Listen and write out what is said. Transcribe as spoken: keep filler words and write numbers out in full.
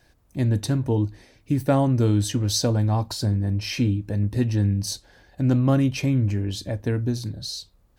In the temple, he found those who were selling oxen and sheep and pigeons, and the money changers at their business.